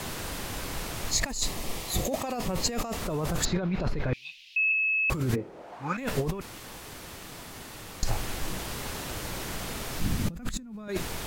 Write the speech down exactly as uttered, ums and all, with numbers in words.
しかし、そこから立ち上がった私が見た世界は、フルで胸躍りました。私の場合、